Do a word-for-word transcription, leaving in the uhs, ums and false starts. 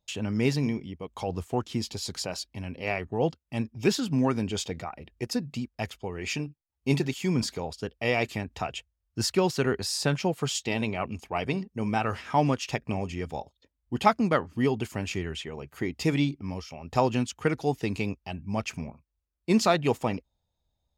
an amazing new ebook called The Four Keys to Success in an A I World. And this is more than just a guide. It's a deep exploration into the human skills that A I can't touch, the skills that are essential for standing out and thriving, no matter how much technology evolves. We're talking about real differentiators here, like creativity, emotional intelligence, critical thinking, and much more. Inside, you'll find